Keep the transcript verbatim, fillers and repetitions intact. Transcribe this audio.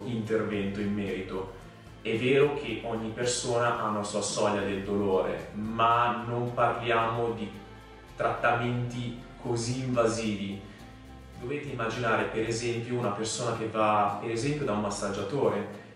intervento in merito. È vero che ogni persona ha una sua soglia del dolore, ma non parliamo di trattamenti così invasivi. Dovete immaginare per esempio una persona che va per esempio da un massaggiatore